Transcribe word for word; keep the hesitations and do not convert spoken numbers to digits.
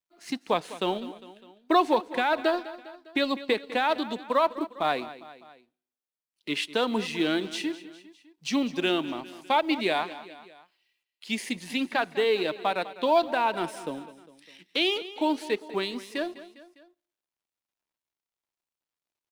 situação provocada pelo pecado do próprio pai. Estamos diante de um drama familiar que se desencadeia para toda a nação em consequência